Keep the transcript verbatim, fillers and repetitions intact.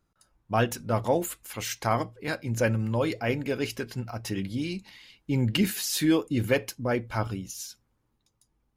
Bald darauf verstarb er in seinem neu eingerichteten Atelier in Gif-sur-Yvette bei Paris.